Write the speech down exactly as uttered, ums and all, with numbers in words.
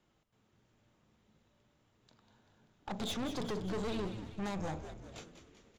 а почему ты так говорил нагло